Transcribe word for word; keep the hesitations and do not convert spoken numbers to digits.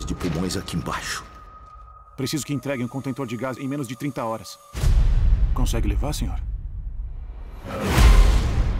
de pulmões aqui embaixo. Preciso que entreguem um contentor de gás em menos de trinta horas. Consegue levar, senhor?